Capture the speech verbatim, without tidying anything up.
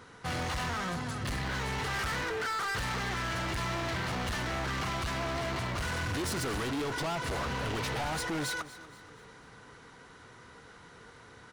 This is a radio platform at which pastors